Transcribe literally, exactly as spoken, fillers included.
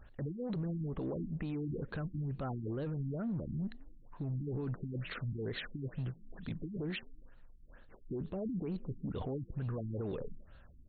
An old man with a white beard, accompanied by eleven young men, whom Bilbo judged from their expression to be brothers, stood by the gate to see the horsemen ride away.